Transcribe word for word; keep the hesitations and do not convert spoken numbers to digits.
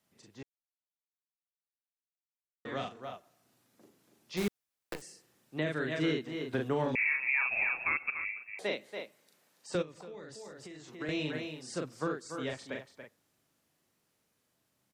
to do. Jesus never, never did, did the normal thing. So, of course, his reign subverts the expectation.